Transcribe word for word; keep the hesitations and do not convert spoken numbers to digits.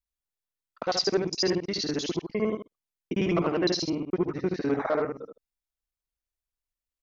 Qasem amsal-is d asuki i yemeɣnas n Tudert Ḥareb.